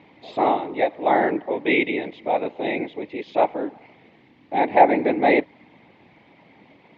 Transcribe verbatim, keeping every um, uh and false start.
son, yet learned obedience by the things which he suffered, and having been made